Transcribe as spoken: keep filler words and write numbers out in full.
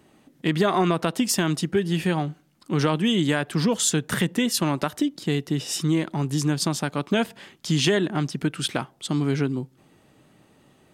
Eh bien, en Antarctique, c'est un petit peu différent. Aujourd'hui, il y a toujours ce traité sur l'Antarctique qui a été signé en dix-neuf cent cinquante-neuf qui gèle un petit peu tout cela, sans mauvais jeu de mots.